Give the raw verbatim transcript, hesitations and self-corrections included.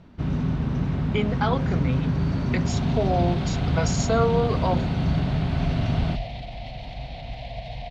In alchemy, it's called the soul of